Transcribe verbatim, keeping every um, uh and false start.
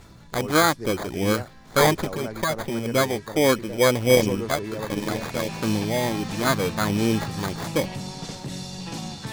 I dropped, as it were, frantically clutching the double cord with one hand and buffeting myself from the wall with the other by means of my stick.